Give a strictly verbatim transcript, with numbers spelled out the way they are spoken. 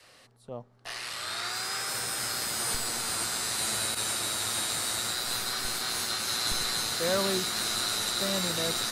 So. Barely standing it.